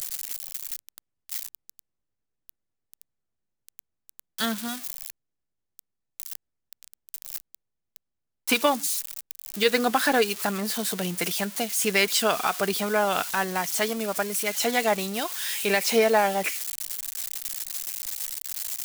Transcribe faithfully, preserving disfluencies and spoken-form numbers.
Ujú. Sí, po. Yo tengo pájaros y también son súper inteligentes. Sí, de hecho, a- por ejemplo, a, a la Chaya mi papá le decía Chaya cariño y la Chaya la,